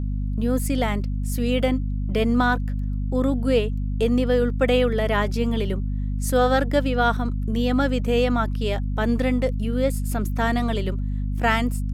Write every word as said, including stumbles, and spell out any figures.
New Zealand, Sweden, Denmark, Uruguay എന്നിവയുൾപ്പെടെയുള്ള രാജ്യങ്ങളിലും സ്വവർഗ വിവാഹം നിയമവിധേയമാക്കിയ പന്ത്രണ്ട് യുഎസ് സംസ്ഥാനങ്ങളിലും ഫ്രാൻസ്